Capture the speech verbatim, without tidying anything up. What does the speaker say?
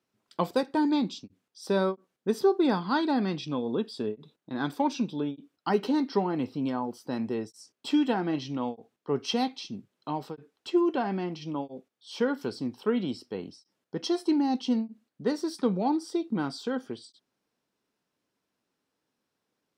of that dimension. So this will be a high-dimensional ellipsoid, and unfortunately, I can't draw anything else than this two-dimensional projection of a two-dimensional surface in three D space. But just imagine this is the one sigma surface